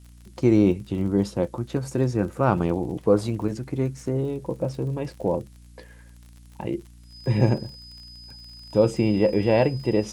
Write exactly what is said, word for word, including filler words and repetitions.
querer de aniversário quando tinha uns treze anos. Falei, ah, mãe, eu, eu gosto de inglês, eu queria que você colocasse eu numa escola. Aí, então assim, já- eu já era interessado